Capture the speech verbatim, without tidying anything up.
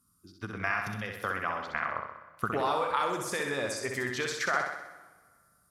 did the math and he made thirty dollars an hour. For well, I would, I would say this. If you're just track,